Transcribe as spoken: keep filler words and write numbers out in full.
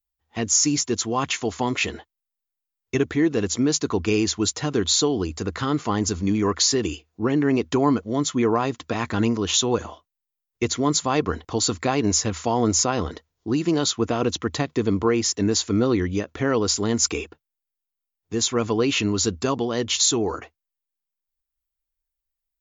had ceased its watchful function. It appeared that its mystical gaze was tethered solely to the confines of New York City, rendering it dormant once we arrived back on English soil. Its once vibrant pulse of guidance had fallen silent, leaving us without its protective embrace in this familiar yet perilous landscape. This revelation was a double-edged sword.